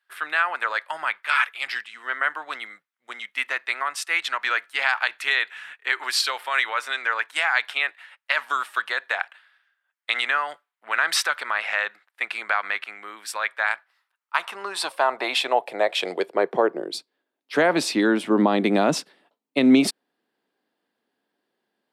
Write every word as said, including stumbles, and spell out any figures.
from now, and they're like, oh my God, Andrew, do you remember when you when you did that thing on stage? And I'll be like, yeah, I did. It was so funny, wasn't it? And they're like, yeah, I can't ever forget that. And you know, when I'm stuck in my head thinking about making moves like that, I can lose a foundational connection with my partners. Travis here is reminding us, and me